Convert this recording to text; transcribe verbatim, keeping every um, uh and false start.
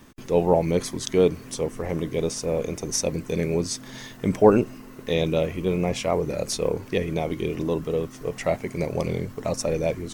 the overall mix was good. So for him to get us uh, into the seventh inning was important, and uh, he did a nice job with that. So, yeah, he navigated a little bit of, of traffic in that one inning, but outside of that, he was